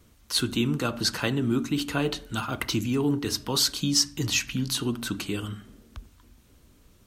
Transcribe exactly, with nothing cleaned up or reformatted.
Zudem gab es keine Möglichkeit, nach Aktivierung des Boss-Keys ins Spiel zurückzukehren.